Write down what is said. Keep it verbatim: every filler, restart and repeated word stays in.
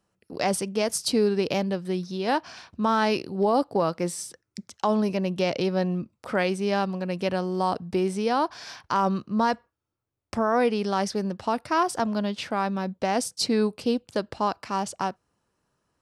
as it gets to the end of the year, my work work is only going to get even crazier. I'm going to get a lot busier. Um, my priority lies within the podcast. I'm going to try my best to keep the podcast up